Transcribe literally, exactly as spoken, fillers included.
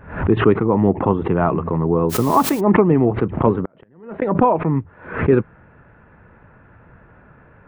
this week I've got a more positive outlook on the world, and I think I'm trying to be more positive about change. I mean, I think apart from here's a